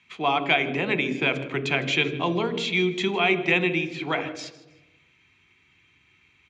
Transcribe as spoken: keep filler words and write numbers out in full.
Flock Identity Theft Protection alerts you to identity threats.